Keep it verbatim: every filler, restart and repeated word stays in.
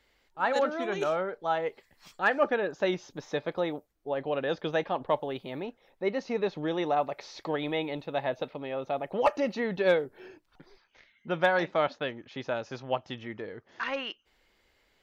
I Literally? want you to know, like, I'm not gonna say specifically, like, what it is, because they can't properly hear me. They just hear this really loud, like, screaming into the headset from the other side, like, what did you do? The very first thing she says is, what did you do? I...